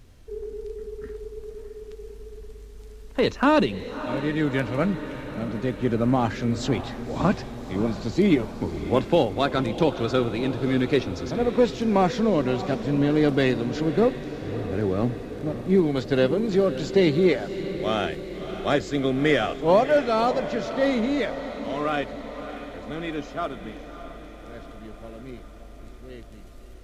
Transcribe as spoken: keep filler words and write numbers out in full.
Hey, it's Harding. How do you do, gentlemen? I want to take you to the Martian suite. What? He wants to see you. What for? Why can't he talk to us over the intercommunication system? I never question Martian orders, Captain. Merely obey them. Shall we go? Oh, very well. Not you, Mister Evans. You're to stay here. Why? Why single me out? Orders are that you stay here. All right. There's no need to shout at me. The rest of you follow me.